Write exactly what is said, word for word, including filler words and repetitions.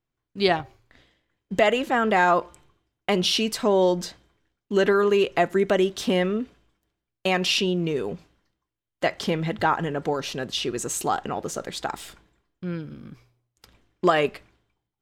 Yeah. Betty found out, and she told literally everybody Kim, and she knew that Kim had gotten an abortion and that she was a slut and all this other stuff. Mm. Like,